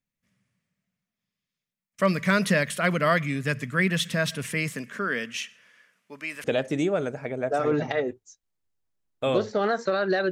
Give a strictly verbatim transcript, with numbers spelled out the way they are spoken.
From the context, I would argue that the greatest test of faith and courage will be the... لعبت دي ولا ده حاجة لعبت؟ لا، والحقيقة بص، هو انا الصراحه اللعبه